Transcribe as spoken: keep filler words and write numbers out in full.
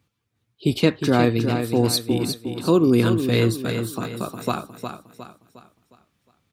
He kept he driving, kept driving at full speed, speed, totally unfazed by the flap, flap, flap, flap, flap, flap.